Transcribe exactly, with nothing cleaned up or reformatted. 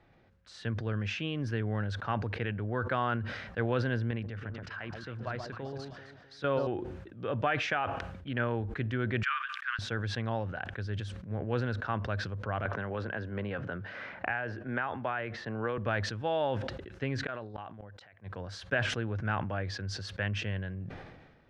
simpler machines. They weren't as complicated to work on. There wasn't as many different types of bicycles. So a bike shop, you know, could do a good job at kind of servicing all of that because it just wasn't as complex of a product and there wasn't as many of them. As mountain bikes and road bikes evolved, things got a lot more technical, especially with mountain bikes and suspension and